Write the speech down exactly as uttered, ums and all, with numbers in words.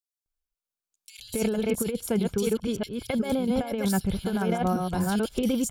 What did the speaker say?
Per la sicurezza di tutti è bene entrare una persona alla volta ed evitare